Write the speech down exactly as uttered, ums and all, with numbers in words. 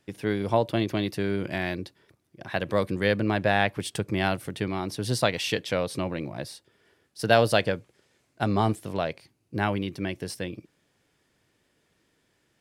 through whole twenty twenty-two, and I had a broken rib in my back, which took me out for two months. It was just like a shit show snowboarding wise. So that was like a, a month of like, now we need to make this thing.